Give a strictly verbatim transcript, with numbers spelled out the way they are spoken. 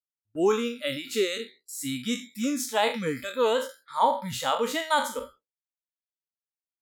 Bowling एलीचेर सेगीत तीन strike मेळटकच हांव पिश्या भशेन नाचलों.